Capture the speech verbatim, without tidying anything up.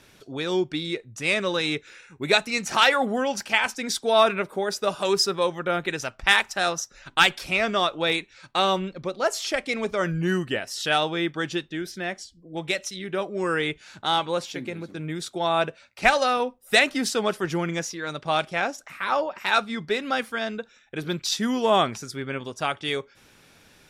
will be Danley. We got the entire world's casting squad and of course the hosts of Overdunk. It is a packed house. I cannot wait. Um, but let's check in with our new guests, shall we? Bridget Deuce next. We'll get to you, don't worry. Um, but let's check in with the new squad. Kello, thank you so much for joining us here on the podcast. How have you been, my friend? It has been too long since we've been able to talk to you.